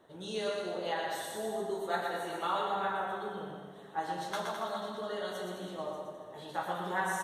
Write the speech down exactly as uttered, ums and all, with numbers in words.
maníaco, é absurdo, vai fazer mal e vai matar todo mundo. A gente não está falando de intolerância religiosa, a gente está falando de racismo.